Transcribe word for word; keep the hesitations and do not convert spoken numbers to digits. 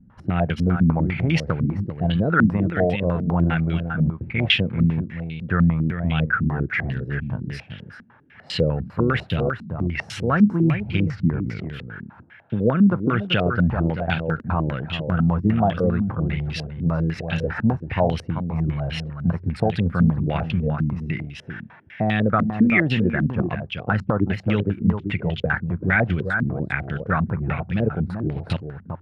side of moving more hastily. And another example of when I move, I move patiently during my career transitions. So first up, the slightly hastier move. One of the first jobs I held after college, when I was in my early twenties, was as a health policy analyst at a consulting firm in Washington, D C And about two years into that job, I started to feel the itch to go back to graduate school after dropping out of medical school a couple